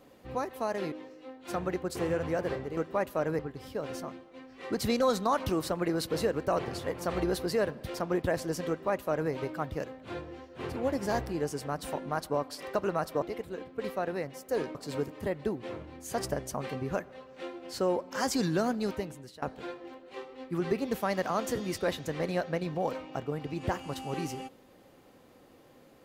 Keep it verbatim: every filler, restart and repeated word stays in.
quite far away. Somebody puts the ear on the other end, they were quite far away, able to hear the sound. Which we know is not true if somebody whispers here without this, right? Somebody whispers here and somebody tries to listen to it quite far away, they can't hear it. So what exactly does this match matchbox, a couple of matchbox, take it pretty far away and still boxes with a thread do, such that sound can be heard? So as you learn new things in this chapter, you will begin to find that answering these questions and many, many more are going to be that much more easier.